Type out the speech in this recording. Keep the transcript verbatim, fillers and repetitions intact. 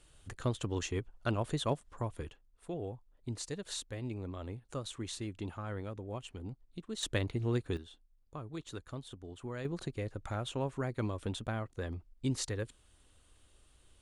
The constableship, an office of profit. For, instead of spending the money thus received in hiring other watchmen, it was spent in liquors, by which the constables were able to get a parcel of ragamuffins about them, instead of